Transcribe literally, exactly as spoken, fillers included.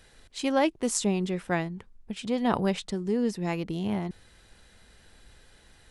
She liked the stranger friend, but she did not wish to lose Raggedy Ann.